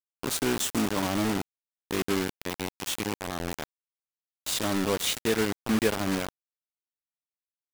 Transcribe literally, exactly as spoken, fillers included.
뜻을 순종하는 저희들 되게 해주시길 바랍니다. 시간도 시대를 분별하며